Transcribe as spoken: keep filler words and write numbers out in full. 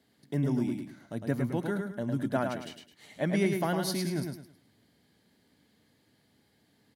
in the league, like Devin Booker and Luka Doncic. N B A final season is